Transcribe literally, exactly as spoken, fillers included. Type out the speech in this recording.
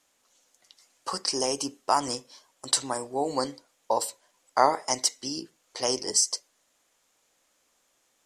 Put Lady Bunny onto my Woman of R and B playlist.